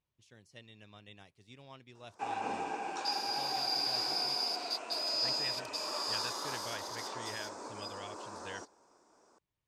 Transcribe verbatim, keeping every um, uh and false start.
insurance heading into Monday night because you don't want to be left behind. That's all I got for you guys this week. Thanks, Andrew. Yeah, that's good advice. Make sure you have some other options there.